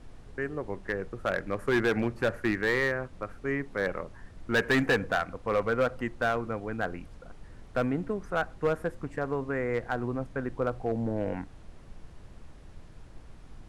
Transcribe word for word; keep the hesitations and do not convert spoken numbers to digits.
decirlo porque, tú sabes, no soy de muchas ideas así, pero lo estoy intentando. Por lo menos aquí está una buena lista. También tú, tú has escuchado de algunas películas como